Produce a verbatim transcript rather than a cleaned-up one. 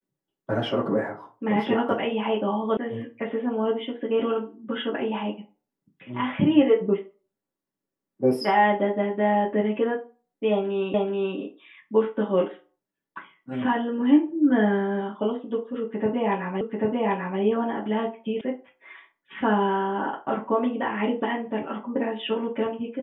ملهاش علاقة بأي حاجة ملهاش خالص، علاقة واحدة. بأي حاجة، هو مم. أساس- أساسا ولا بيشرب سجاير ولا بيشرب أي حاجة. مم. آخري ريد بول. ده بس. ده ده ده ده أنا كده يعني بوست خالص. مم. فالمهم آه، خلاص الدكتور كتب لي على العملية كتب لي على العملية وأنا قبلها كتير ست. فأرقامي بقى، عارف بقى أنت الأرقام بتاعة الشغل والكلام دي